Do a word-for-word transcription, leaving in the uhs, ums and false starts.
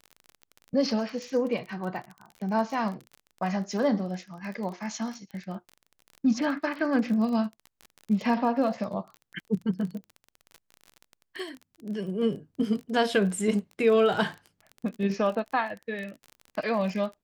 那时候是四五点他给我打电话，等到下午晚上九点多的时候，他给我发消息，他说：“你知道发生了什么吗？”你猜发生了什么？嗯嗯，他手机丢了。你说的太对了，他跟我说